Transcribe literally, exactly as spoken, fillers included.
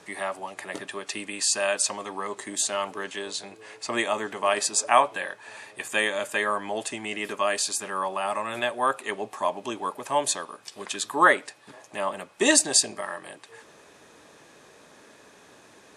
If you have one connected to a T V set, some of the Roku sound bridges, and some of the other devices out there. If they, if they are multimedia devices that are allowed on a network, it will probably work with home server, which is great. Now, in a business environment,